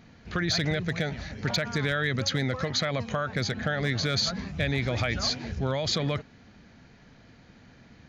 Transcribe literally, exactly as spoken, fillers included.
Pretty significant protected area between the Koksijde Park as it currently exists and Eagle Heights. We're also looking